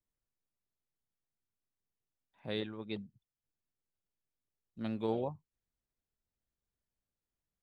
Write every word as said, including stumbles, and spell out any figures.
حلو جدا. من جوه.